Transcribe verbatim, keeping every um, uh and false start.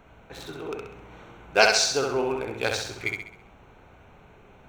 has to do it. That's the role and justification